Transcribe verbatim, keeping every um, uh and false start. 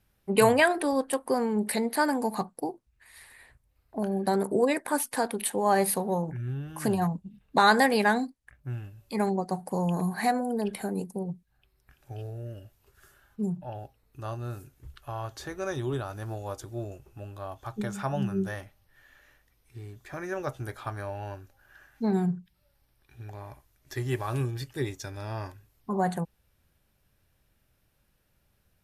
음. 영양도 조금 괜찮은 것 같고, 어, 나는 오일 파스타도 좋아해서 음. 그냥 마늘이랑 음. 이런 거 넣고 해 먹는 편이고, 오. 음, 어, 나는, 아, 최근에 요리를 안 해 먹어가지고, 뭔가 밖에서 사 음, 먹는데, 이 편의점 같은 데 가면, 음, 뭔가 되게 많은 음식들이 있잖아. 어, 맞아.